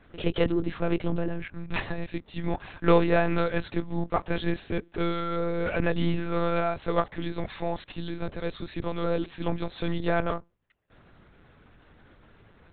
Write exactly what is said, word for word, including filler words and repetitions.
les cadeaux des fois avec l'emballage. Effectivement. Lauriane, est-ce que vous partagez cette euh, analyse, euh, à savoir que les enfants, ce qui les intéresse aussi dans Noël, c'est l'ambiance familiale?